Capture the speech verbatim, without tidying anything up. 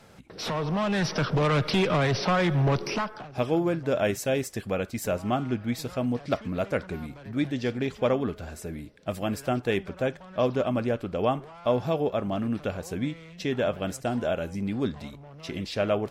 سازمان استخباراتي آی اس آی مطلق هغه ول د آی اس آی استخباراتي سازمان له دوی څخه مطلق ملاتړ کوي. دوی د جګړې خورولو ته هڅوي، افغانستان ته پټک او د عملیاتو دوام او هغو ارمانونو ته هڅوي چې د افغانستان د اراضي نیول دي چې ان شاء الله